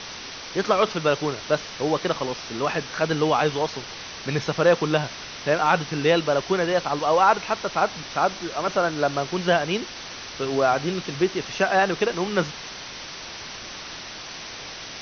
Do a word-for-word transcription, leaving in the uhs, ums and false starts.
يطلع يقعد في البلكونه بس. هو كده خلاص الواحد خد اللي هو عايزه اصلا من السفريه كلها، فاهم؟ قعده اللي هي البلكونه ديت او قعده حتى ساعات ساعات مثلا لما نكون زهقانين وقاعدين في البيت في الشقه يعني وكده، نقوم ننزل